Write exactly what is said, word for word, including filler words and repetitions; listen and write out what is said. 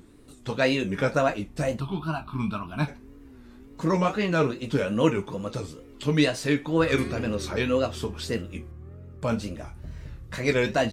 とかいう見方は一体どこから来るんだろうかね。黒幕になる意図や能力を持たず、富や成功を得るための才能が不足している一般人が限られた